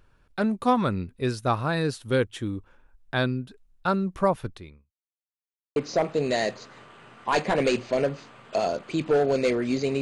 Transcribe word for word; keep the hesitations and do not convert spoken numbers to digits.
Uncommon is the highest virtue and unprofiting. It's something that I kind of made fun of uh, people when they were using these